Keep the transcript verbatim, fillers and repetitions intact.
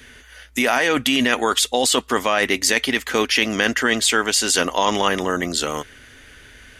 The I O D networks also provide executive coaching, mentoring services, and online learning zones.